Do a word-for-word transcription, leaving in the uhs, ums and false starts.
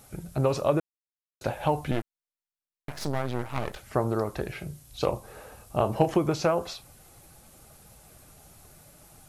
and those other to help you maximize your height from the rotation. So um, hopefully this helps.